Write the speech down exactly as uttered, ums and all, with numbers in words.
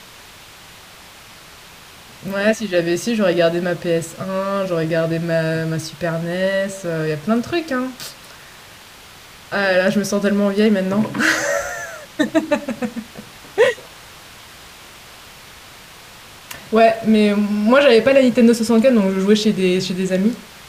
Ouais, si j'avais si, j'aurais gardé ma P S un, j'aurais gardé ma, ma Super N E S, il y a plein de trucs, hein. Ah là, je me sens tellement vieille maintenant. Ouais, mais moi j'avais pas la Nintendo soixante-quatre, donc je jouais chez des, chez des amis.